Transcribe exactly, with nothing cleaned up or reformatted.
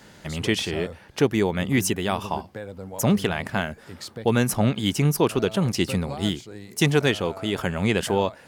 面支持，这比我们预计的要好。总体来看，我们从已经做出的政绩去努力，竞争对手可以很容易地说